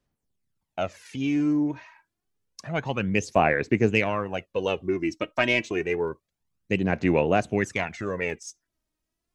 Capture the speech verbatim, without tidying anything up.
a few, how do I call them, misfires, because they are like beloved movies, but financially they were they did not do well. Last Boy Scout and True Romance